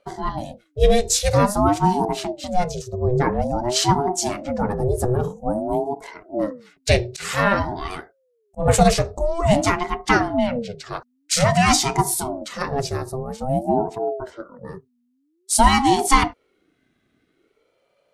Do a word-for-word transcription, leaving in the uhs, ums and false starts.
因为其他所有有的是直接技术都不会找着，有的时候前置找来的，你怎么混为一谈呢？这差额呀，我们说的是公允价值和账面之差，直接写个总差额，其他综合收益又有什么不好呢？所以你在